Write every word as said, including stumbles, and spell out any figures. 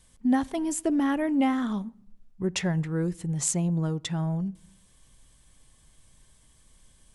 "Nothing is the matter now," returned Ruth in the same low tone.